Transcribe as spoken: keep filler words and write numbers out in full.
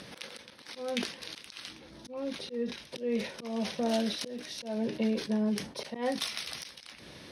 One, one, two, three, four, five, six, seven, eight, nine, ten.